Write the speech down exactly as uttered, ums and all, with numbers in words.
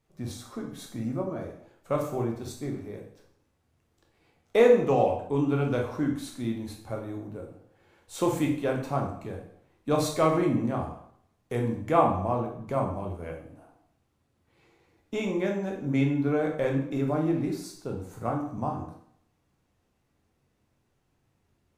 sjukskriva mig för att få lite stillhet. En dag under den där sjukskrivningsperioden så fick jag en tanke. Jag ska ringa en gammal, gammal vän. Ingen mindre än evangelisten Frank Mann.